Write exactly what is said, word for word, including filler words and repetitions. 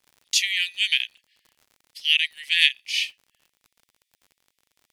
Two young women plotting revenge.